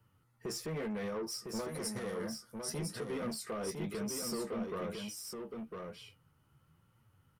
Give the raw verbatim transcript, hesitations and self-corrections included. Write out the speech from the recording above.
His fingernails, his like his hair, like seemed his to hair, be on strike against soap and brush.